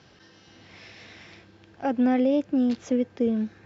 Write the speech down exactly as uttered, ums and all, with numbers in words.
однолетние цветы